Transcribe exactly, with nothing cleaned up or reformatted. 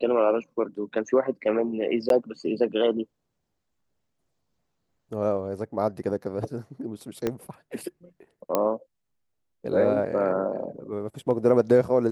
كانوا على راشفورد، وكان في واحد كمان ايزاك، بس ايزاك غالي. اه عايزك معدي كده كده مش مش هينفع. اه اللي هو فاهم ف يعني ما فيش مقدرة مادية خالص